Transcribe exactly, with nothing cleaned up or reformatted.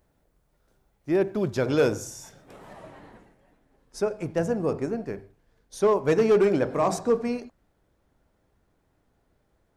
These are two jugglers. So it doesn't work, isn't it? So whether you're doing laparoscopy